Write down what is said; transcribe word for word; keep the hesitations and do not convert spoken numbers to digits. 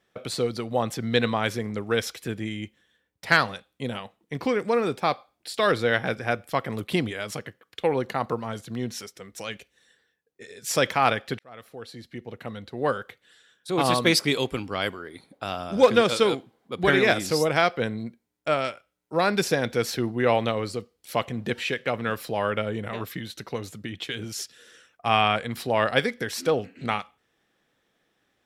episodes at once and minimizing the risk to the talent, you know, including one of the top stars there had had fucking leukemia. It's like a totally compromised immune system. It's like it's psychotic to try to force these people to come into work. So it's um, just basically open bribery. Uh, well, no. So uh, what? Yeah. So what happened? Uh, Ron DeSantis, who we all know is a fucking dipshit governor of Florida, you know, yeah. refused to close the beaches uh, in Florida. I think they're still not